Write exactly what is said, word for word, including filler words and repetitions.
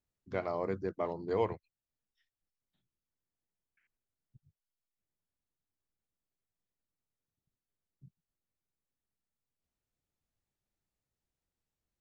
ganadores del Balón de Oro.